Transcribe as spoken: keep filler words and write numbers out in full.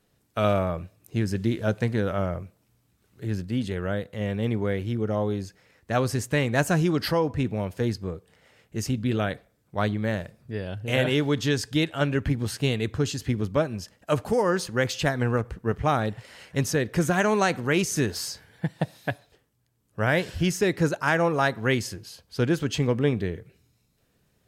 uh, he was a D, I think uh, he was a D J, right? And anyway, he would always, that was his thing. That's how he would troll people on Facebook, is he'd be like, why you mad? Yeah, yeah. And it would just get under people's skin. It pushes people's buttons. Of course, Rex Chapman re- replied and said, because I don't like racists. Right? He said, because I don't like racists. So this is what Chingo Bling did.